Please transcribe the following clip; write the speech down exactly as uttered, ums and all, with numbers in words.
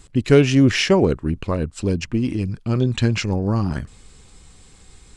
"Because you show it," replied Fledgeby in unintentional rhyme.